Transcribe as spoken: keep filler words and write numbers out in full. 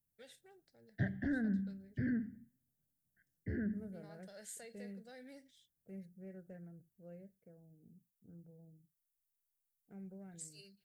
Mas pronto, olha, pode fazer. Mas olha, Malta, aceita que tens, dói menos. Tens de ver o Demon Slayer, que é um, um bom, é um bom anime. Sim.